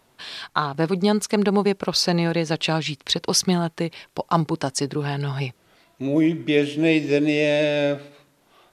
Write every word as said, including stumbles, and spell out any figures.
A ve Vodňanském domově pro seniory začal žít před osmi lety po amputaci druhé nohy. Můj běžný den je